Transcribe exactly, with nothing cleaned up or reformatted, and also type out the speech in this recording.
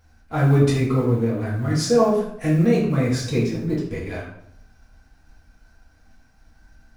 I would take over their land myself and make my estate a bit bigger.